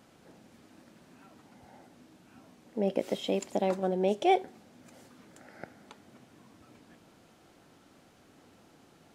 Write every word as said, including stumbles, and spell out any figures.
make it the shape that I want to make it.